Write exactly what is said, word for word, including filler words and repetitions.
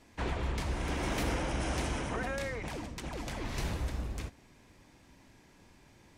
Grenade!